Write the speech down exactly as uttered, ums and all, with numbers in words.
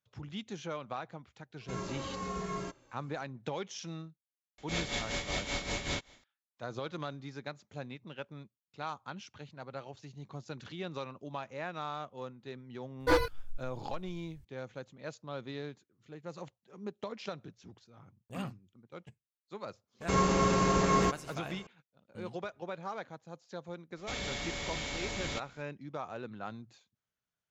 politischer und wahlkampftaktischer Sicht haben wir einen deutschen Bundestagswahlkampf. Da sollte man diese ganzen Planeten retten, klar, ansprechen, aber darauf sich nicht konzentrieren, sondern Oma Erna und dem jungen äh, Ronny, der vielleicht zum ersten Mal wählt, vielleicht was auf, mit Deutschlandbezug sagen. Ja. Mit Deutsch, sowas. Ja. Was also wie äh, Robert, Robert Habeck hat es ja vorhin gesagt, es gibt konkrete Sachen überall im Land,